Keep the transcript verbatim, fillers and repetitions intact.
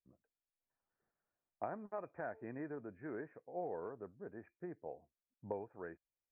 I'm not attacking either the Jewish or the British people. Both races